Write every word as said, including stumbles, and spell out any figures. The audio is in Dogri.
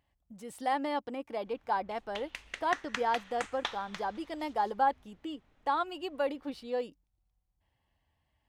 जिसलै में अपने क्रैडिट कार्डै पर घट्ट ब्याज दर पर कामयाबी कन्नै गल्ल बात कीती तां मिगी बड़ी खुशी होई।